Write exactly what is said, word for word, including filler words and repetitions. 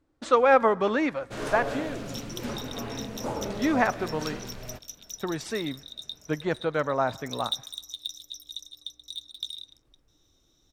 Whosoever believeth, that's you. You have to believe to receive the gift of everlasting life.